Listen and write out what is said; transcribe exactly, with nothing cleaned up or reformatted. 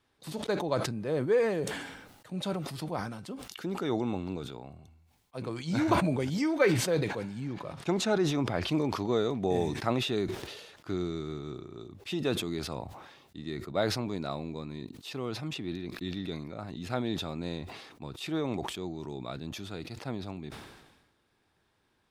구속될 것 같은데 왜 경찰은 구속을 안 하죠? 그러니까 욕을 먹는 거죠. 아, 그러니까 이유가 뭔가 이유가 있어야 될 거 아니에요. 이유가. 경찰이 지금 밝힌 건 그거예요. 뭐 네. 당시에 그 피의자 쪽에서 이게 그 마약 성분이 나온 거는 칠월 삼십일일경인가 한 이, 삼 일 전에 뭐 치료용 목적으로 맞은 주사에 케타민 성분이